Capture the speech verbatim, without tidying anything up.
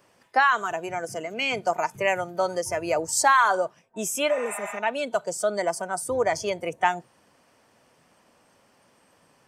cámaras, vieron los elementos, rastrearon dónde se había usado, hicieron los allanamientos que son de la zona sur, allí en Tristán